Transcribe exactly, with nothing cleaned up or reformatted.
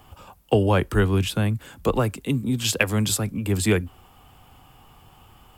a white privilege thing, but like you just everyone just like gives you like